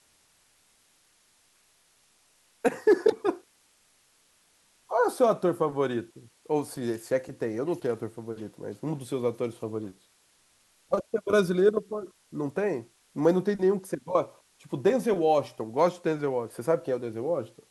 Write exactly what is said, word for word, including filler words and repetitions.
Qual é o seu ator favorito? Ou se, se é que tem, eu não tenho ator favorito, mas um dos seus atores favoritos. Pode ser brasileiro, pode... Não tem? Mas não tem nenhum que você gosta. Tipo, Denzel Washington. Gosto de Denzel Washington. Você sabe quem é o Denzel Washington?